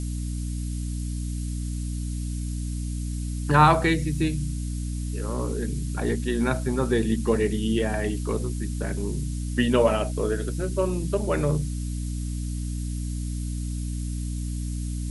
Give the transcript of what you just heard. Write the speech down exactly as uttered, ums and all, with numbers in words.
Ah, ok, sí, sí. Yo, en- hay aquí unas tiendas de licorería y cosas y están vino barato. De- esos son, son buenos.